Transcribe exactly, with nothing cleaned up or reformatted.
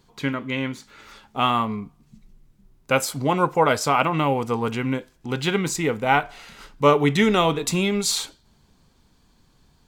tune-up games. Um, that's one report I saw. I don't know the legitimate legitimacy of that, but we do know that teams